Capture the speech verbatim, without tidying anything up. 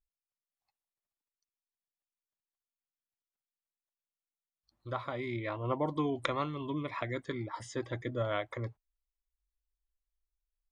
ده حقيقي، يعني أنا برضو كمان من ضمن الحاجات اللي حسيتها كده كانت